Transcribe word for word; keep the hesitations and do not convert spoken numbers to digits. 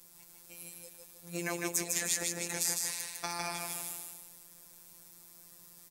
You know, it's interesting because, uh,